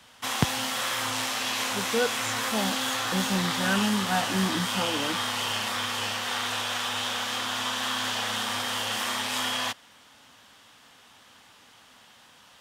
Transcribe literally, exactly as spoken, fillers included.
The book's text is in German, Latin, and Polish.